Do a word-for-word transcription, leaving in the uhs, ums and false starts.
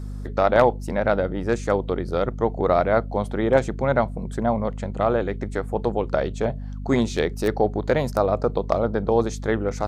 proiectarea, obținerea de avize și autorizări, procurarea, construirea și punerea în funcțiune a unor centrale electrice fotovoltaice cu injecție cu o putere instalată totală de douăzeci și trei virgulă șase